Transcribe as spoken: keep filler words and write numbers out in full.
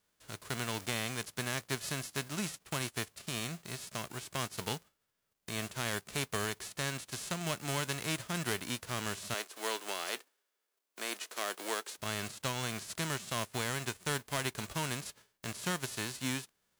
a criminal gang that's been active since at least twenty fifteen, is thought responsible. The entire caper extends to somewhat more than eight hundred e-commerce sites worldwide. MageCart works by installing skimmer software into third-party components and services used